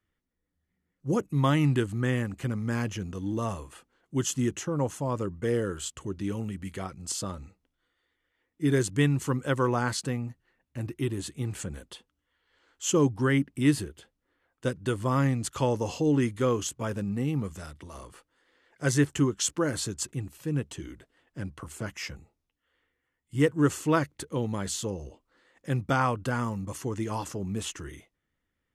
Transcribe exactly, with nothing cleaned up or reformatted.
What mind of man can imagine the love which the Eternal Father bears toward the only begotten Son? It has been from everlasting, and it is infinite. So great is it that divines call the Holy Ghost by the name of that love, as if to express its infinitude and perfection. Yet reflect, O my soul, and bow down before the awful mystery.